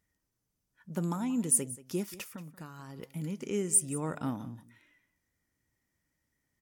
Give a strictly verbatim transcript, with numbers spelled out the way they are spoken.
The mind is a gift from God, and it is your own.